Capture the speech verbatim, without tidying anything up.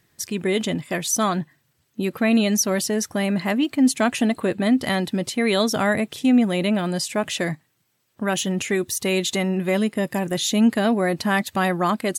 ski bridge in Kherson. Ukrainian sources claim heavy construction equipment and materials are accumulating on the structure. Russian troops staged in Velika Kardashinka were attacked by rockets